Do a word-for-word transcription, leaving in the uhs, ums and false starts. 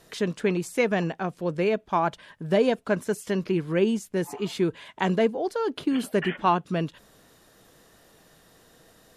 Section twenty-seven, uh, for their part, they have consistently raised this issue, and they've also accused the department